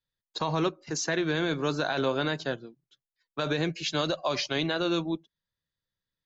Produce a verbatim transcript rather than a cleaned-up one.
تا حالا پسری بهم ابراز علاقه نکرده بود و بهم پیشنهاد آشنایی نداده بود.